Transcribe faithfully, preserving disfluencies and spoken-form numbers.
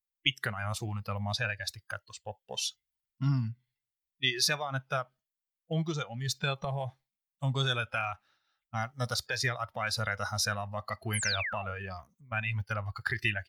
pitkän ajan suunnitelmaa selkeästikään tuossa Poppossa. Mm. Niin se vaan, että onko se omistajataho, onko siellä tämä, näitä special advisoreitahan siellä on vaikka kuinka ja paljon, ja mä en ihmettele vaikka Kritilläkin